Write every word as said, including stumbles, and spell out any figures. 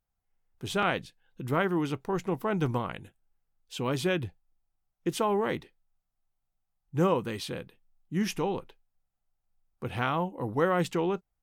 Besides, the driver was a personal friend of mine. So I said, "It's all right." "No," they said, "you stole it." But how or where I stole it,